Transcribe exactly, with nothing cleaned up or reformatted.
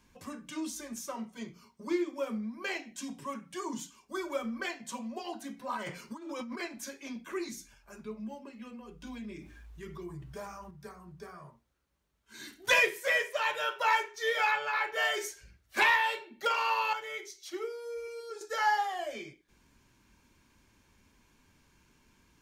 producing something. We were meant to produce. We were meant to multiply. We were meant to increase. And the moment you're not doing it, you're going down, down, down. This is Adabanji Alades. Thank God it's Tuesday.